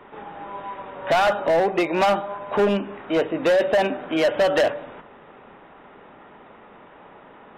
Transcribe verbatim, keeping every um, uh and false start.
kaas oo u dhigma kun iyo siddeetan iyo saddex